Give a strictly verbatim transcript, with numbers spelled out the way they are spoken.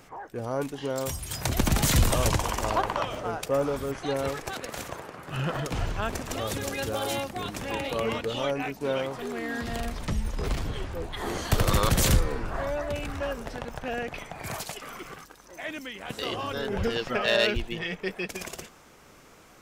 Behind us now. Oh my god. In front of us now. I can oh my behind us now. Really nothing to the peg. Enemy has the hard